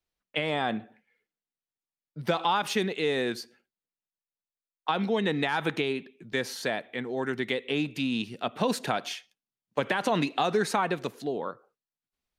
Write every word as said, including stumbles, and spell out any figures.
And the option is, I'm going to navigate this set in order to get A D a post touch, but that's on the other side of the floor.